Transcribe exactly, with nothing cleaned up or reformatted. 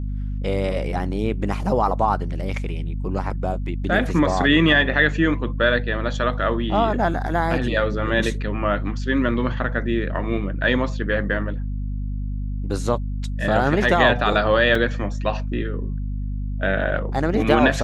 آه يعني ايه، بنحتوي على بعض من الاخر يعني، كل واحد بقى بي- انت عارف بننفذ بعض المصريين يعني، وكده. دي حاجه فيهم، خد بالك يعني ملهاش علاقه اه قوي. لا لا لا اهلي عادي او مش زمالك، هم المصريين عندهم الحركه دي عموما، اي مصري بيحب يعملها. بالظبط، يعني لو في فماليش دعوه حاجات على ب... هوايه جت في مصلحتي و... آه انا ماليش دعوه ومنافس